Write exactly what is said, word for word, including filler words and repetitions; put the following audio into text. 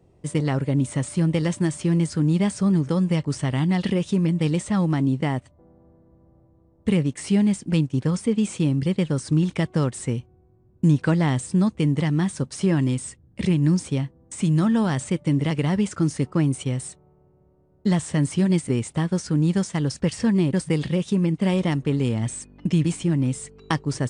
Desde la Organización de las Naciones Unidas ONU, donde acusarán al régimen de lesa humanidad. Predicciones veintidós de diciembre de dos mil catorce. Nicolás no tendrá más opciones, renuncia, si no lo hace tendrá graves consecuencias. Las sanciones de Estados Unidos a los personeros del régimen traerán peleas, divisiones, acusaciones.